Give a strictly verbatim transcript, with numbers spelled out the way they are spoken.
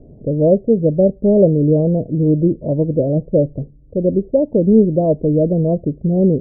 Zadovoljstvo za bar pola miliona ljudi ovog dela sveta. Kada bi svako od njih dao po jedan novčić meni,